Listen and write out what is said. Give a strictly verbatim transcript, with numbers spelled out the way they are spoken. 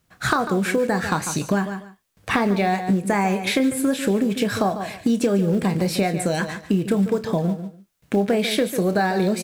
好读书的好习惯，盼着你在深思熟虑之后，依旧勇敢地选择与众不同，不被世俗的流行